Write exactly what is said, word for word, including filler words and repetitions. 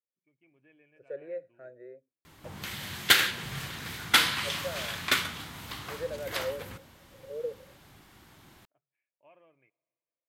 क्योंकि मुझे लेने तो चलिए। हाँ जी, अच्छा मुझे लगा था और और और, और नहीं